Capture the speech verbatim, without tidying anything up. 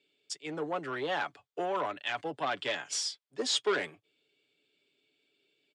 in the Wondery app or on Apple Podcasts. This spring,